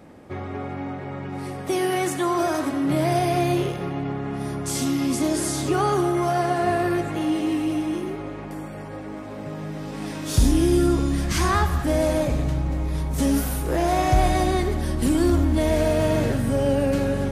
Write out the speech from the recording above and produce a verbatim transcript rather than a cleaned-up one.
There is no other name, Jesus, you're worthy. You have been the friend who never